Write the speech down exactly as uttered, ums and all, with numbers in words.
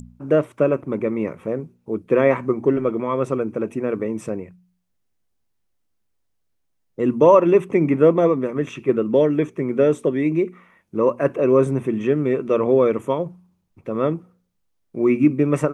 ده في ثلاث مجاميع فاهم، وتريح بين كل مجموعة مثلا ثلاثين اربعين ثانية. الباور ليفتنج ده ما بيعملش كده. الباور ليفتنج ده يا اسطى بيجي لو اتقل وزن في الجيم يقدر هو يرفعه، تمام، ويجيب بيه مثلا